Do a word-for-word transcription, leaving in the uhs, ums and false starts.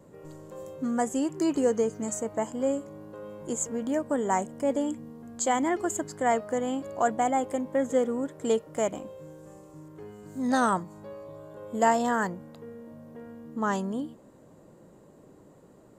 मज़ीद वीडियो देखने से पहले इस वीडियो को लाइक करें, चैनल को सब्सक्राइब करें और बेल आइकन पर ज़रूर क्लिक करें। नाम लायान, मायने